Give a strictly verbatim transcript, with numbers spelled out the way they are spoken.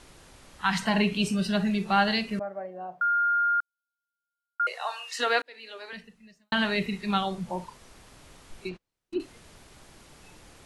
Ah, está riquísimo, eso lo hace mi padre, qué barbaridad. Aún se lo voy a pedir, lo voy a ver este fin de semana, le voy a decir que me haga un poco.